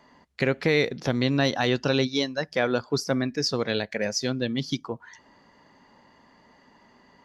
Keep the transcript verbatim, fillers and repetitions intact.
Creo que también hay, hay otra leyenda que habla justamente sobre la creación de México.